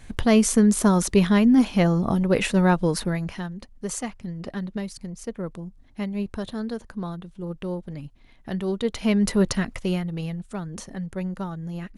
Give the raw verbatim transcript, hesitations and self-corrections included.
placed themselves behind the hill on which the rebels were encamped. The second, and most considerable, Henry put under the command of Lord Daubeney, and ordered him to attack the enemy in front and bring on the